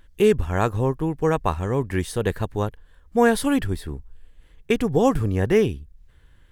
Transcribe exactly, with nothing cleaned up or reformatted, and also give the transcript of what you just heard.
এই ভাড়াঘৰটোৰ পৰা পাহাৰৰ দৃশ্য দেখা পোৱাত মই আচৰিত হৈছোঁ। এইটো বৰ ধুনীয়া দেই!